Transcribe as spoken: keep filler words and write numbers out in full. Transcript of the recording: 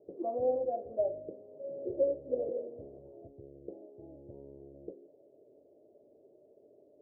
Mamaya, God bless. Praise the Lord.